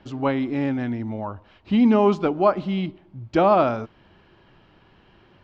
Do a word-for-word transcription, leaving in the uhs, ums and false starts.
his way in anymore. He knows that what he does